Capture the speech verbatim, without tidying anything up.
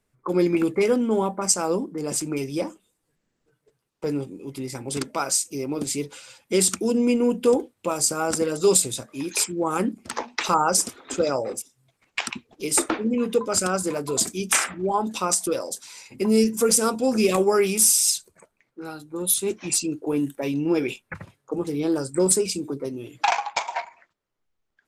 Como el minutero no ha pasado de las y media, pues nos, utilizamos el pas y debemos decir, es un minuto pasadas de las doce, o sea, it's one past twelve. Es un minuto pasadas de las doce, it's one past twelve. And it, for example, the hour is las doce y cincuenta y nueve. ¿Cómo serían las doce y cincuenta y nueve?